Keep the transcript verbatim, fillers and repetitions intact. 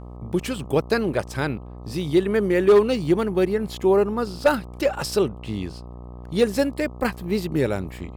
بہٕ چھس گۄتن گژھان ز ییٚلہ مےٚ میلیوو نہٕ یمن ؤرین سٹورن منٛز زانٛہہ تہ اصل چیز ییٚلہ زن تۄہہ پرٛیتھ وز میلان چھوٕ۔